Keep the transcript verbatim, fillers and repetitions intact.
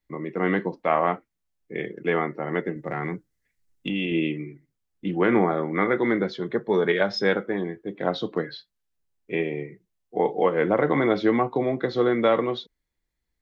A mí también me costaba eh, levantarme temprano. Y, y bueno, una recomendación que podría hacerte en este caso, pues, eh, o, o es la recomendación más común que suelen darnos